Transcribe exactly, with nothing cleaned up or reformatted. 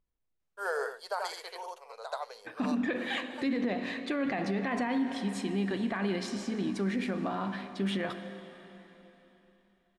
是意大利黑手党的大本营。对对对对，就是感觉大家一提起那个意大利的西西里，就是什么就是。